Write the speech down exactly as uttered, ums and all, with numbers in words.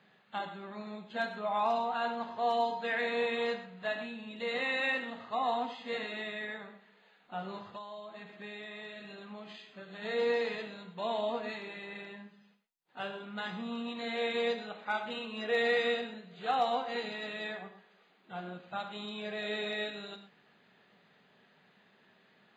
أدعوك دعاء الخاضع الذليل الخاشع الخائف المشفق البائس المهين الحقير الجائع الفقير